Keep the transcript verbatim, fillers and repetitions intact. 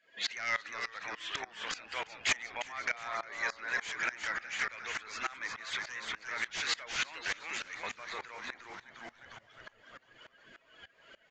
z diagną taką stuprocentową, czyli pomaga, jest w najlepszych rękach, ten szpital dobrze znamy, jest tutaj prawie trzysta urządzeń od bardzo drobnych dróg.